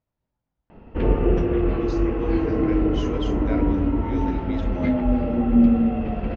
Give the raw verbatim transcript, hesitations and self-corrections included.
El distrito de Guerrero usó su cargo en julio del mismo año.